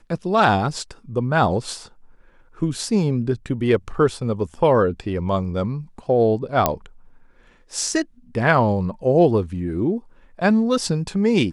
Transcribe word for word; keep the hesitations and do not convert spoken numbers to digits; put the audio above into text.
At last the mouse, who seemed to be a person of authority among them, called out, "Sit down, all of you, and listen to me.